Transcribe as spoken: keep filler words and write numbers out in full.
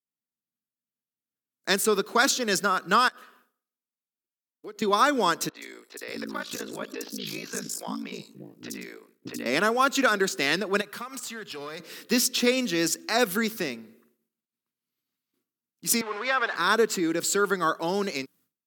And so the question is not, not what do I want to do today? The question is, what does Jesus want me to do today? And I want you to understand that when it comes to your joy, this changes everything. You see, when we have an attitude of serving our own interests,